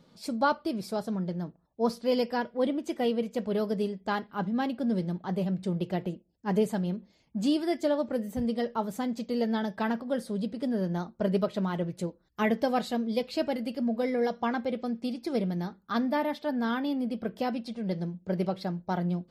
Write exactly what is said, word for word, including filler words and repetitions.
ശുഭാപ്തി വിശ്വാസമുണ്ടെന്നും ഓസ്ട്രേലിയക്കാർ ഒരുമിച്ച് കൈവരിച്ച പുരോഗതിയിൽ താൻ അഭിമാനിക്കുന്നുവെന്നും അദ്ദേഹം ചൂണ്ടിക്കാട്ടി. അതേസമയം ജീവിത ചെലവ് പ്രതിസന്ധികൾ അവസാനിച്ചിട്ടില്ലെന്നാണ് കണക്കുകൾ സൂചിപ്പിക്കുന്നതെന്ന് പ്രതിപക്ഷം ആരോപിച്ചു. അടുത്ത വർഷം ലക്ഷ്യപരിധിക്ക് മുകളിലുള്ള പണപ്പെരുപ്പം തിരിച്ചുവരുമെന്ന് അന്താരാഷ്ട്ര നാണയനിധി പ്രഖ്യാപിച്ചിട്ടുണ്ടെന്നും പ്രതിപക്ഷം പറഞ്ഞു.